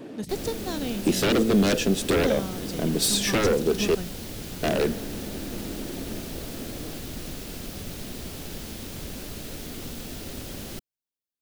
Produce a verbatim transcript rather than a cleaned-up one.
He thought of the merchant's daughter and was sure that she married.